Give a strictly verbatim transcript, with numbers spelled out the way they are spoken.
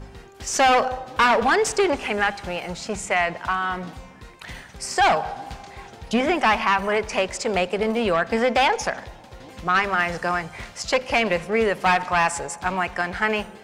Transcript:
So uh, one student came up to me and she said, um, so, do you think I have what it takes to make it in New York as a dancer? My mind's going, this chick came to three of the five classes. I'm like going, honey,